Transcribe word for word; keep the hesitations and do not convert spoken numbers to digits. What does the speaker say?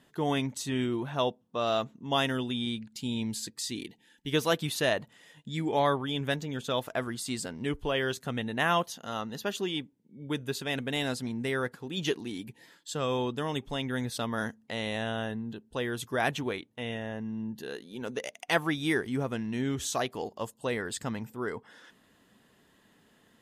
going to help uh, minor league teams succeed. Because like you said, you are reinventing yourself every season. New players come in and out, um, especially with the Savannah Bananas. I mean, they're a collegiate league, so they're only playing during the summer, and players graduate. And, uh, you know, the, every year you have a new cycle of players coming through.